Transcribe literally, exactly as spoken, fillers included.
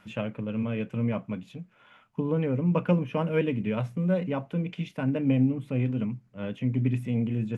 şarkılarıma yatırım yapmak için kullanıyorum. Bakalım şu an öyle gidiyor. Aslında yaptığım iki işten de memnun sayılırım. Çünkü birisi İngilizce